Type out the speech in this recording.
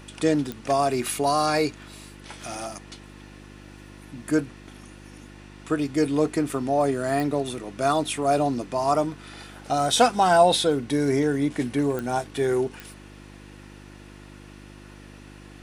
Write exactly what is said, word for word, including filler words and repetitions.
extended body fly. Uh, good, pretty good looking from all your angles. It'll bounce right on the bottom. Uh, something I also do here, you can do or not do.